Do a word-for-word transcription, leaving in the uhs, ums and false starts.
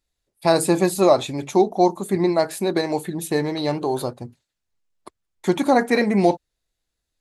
felsefesi var. Şimdi çoğu korku filminin aksine benim o filmi sevmemin yanında o zaten. Kötü karakterin bir